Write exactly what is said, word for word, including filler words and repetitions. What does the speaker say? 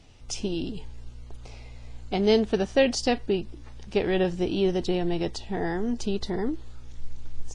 t. And then for the third step, we get rid of the e to the j omega term, t term.